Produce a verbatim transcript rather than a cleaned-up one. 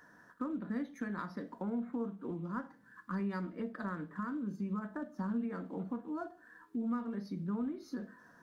რომ დღეს ჩვენ ასე კომფორტულად აი ამ ეკრანთან ვზივართ და ძალიან კომფორტულად უმაღლესი დონის